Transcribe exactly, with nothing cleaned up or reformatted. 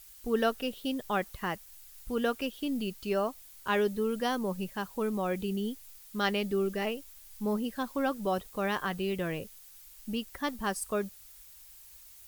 পুলকেশিন অৰ্থাৎ পুলকেশিন দ্বিতীয় আৰু দুৰ্গা মহিষাসুৰমৰ্দিনী মানে দুৰ্গাই মহিষাসুৰক বধ কৰা আদিৰ দৰে বিখ্যাত ভাস্কৰ্য্য